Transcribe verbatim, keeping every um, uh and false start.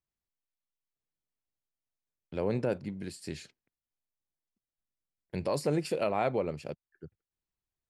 لو انت هتجيب بلاي ستيشن، انت اصلا ليك في الالعاب ولا مش قد كده؟